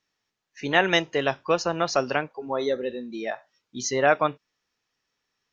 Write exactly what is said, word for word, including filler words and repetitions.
Finalmente las cosas no saldrán como ella pretendía, y será contra